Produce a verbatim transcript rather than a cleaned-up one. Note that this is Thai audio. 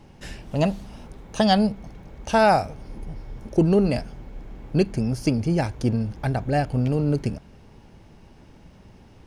เพราะงั้นถ้างั้นถ้าคุณนุ่นเนี่ยนึกถึงสิ่งที่อยากกินอันดับแรกคุณนุ่นนึกถึง